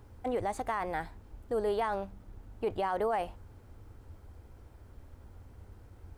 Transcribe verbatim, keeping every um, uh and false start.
มันหยุดราชการนะรู้หรือยังหยุดยาวด้วย